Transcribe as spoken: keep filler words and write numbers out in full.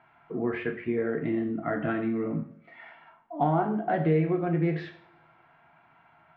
worship here in our dining room. On a day we're going to be